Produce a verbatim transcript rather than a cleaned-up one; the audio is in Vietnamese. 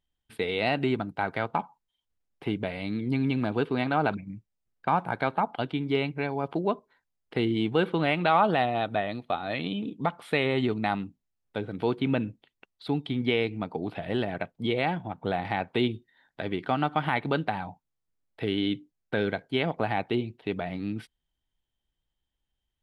sẽ đi bằng tàu cao tốc. Thì bạn nhưng nhưng mà với phương án đó là bạn có tàu cao tốc ở Kiên Giang ra qua Phú Quốc, thì với phương án đó là bạn phải bắt xe giường nằm từ thành phố Hồ Chí Minh xuống Kiên Giang, mà cụ thể là Rạch Giá hoặc là Hà Tiên, tại vì có nó có hai cái bến tàu. Thì từ Rạch Giá hoặc là Hà Tiên thì bạn